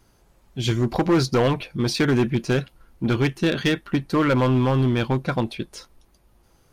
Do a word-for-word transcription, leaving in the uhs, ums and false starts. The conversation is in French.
Je vous propose donc, monsieur le député, de retirer plutôt l'amendement numéro quarante-huit.